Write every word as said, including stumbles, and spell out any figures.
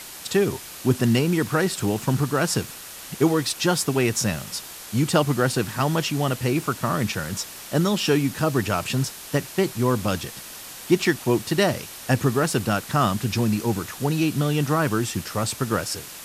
too, with the Name Your Price tool from Progressive. It works just the way it sounds. You tell Progressive how much you want to pay for car insurance, and they'll show you coverage options that fit your budget. Get your quote today at Progressive dot com to join the over twenty-eight million drivers who trust Progressive.